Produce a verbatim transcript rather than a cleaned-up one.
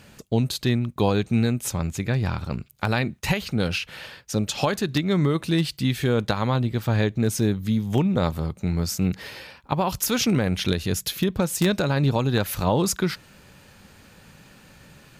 und den goldenen zwanziger Jahren. Allein technisch sind heute Dinge möglich, die für damalige Verhältnisse wie Wunder wirken müssen. Aber auch zwischenmenschlich ist viel passiert. Allein die Rolle der Frau ist gestört.